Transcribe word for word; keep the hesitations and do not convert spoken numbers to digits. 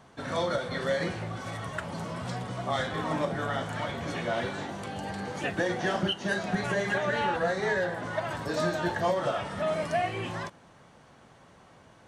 Dakota, you ready? All right, we move up here around twenty-two, guys. The big jumping ten-speed baby retriever right here. This is Dakota.